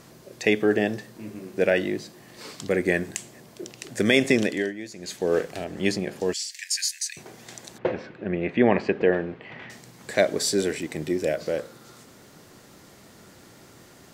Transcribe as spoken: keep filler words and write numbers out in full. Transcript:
tapered end mm-hmm. that I use. But again, the main thing that you're using is for um, using it for consistency. If, I mean, if you want to sit there and cut with scissors, you can do that, but